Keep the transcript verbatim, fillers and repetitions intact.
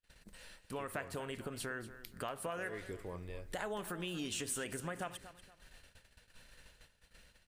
The one where Fat Tony becomes her godfather. Very good one, yeah. That one for me is just like, because my top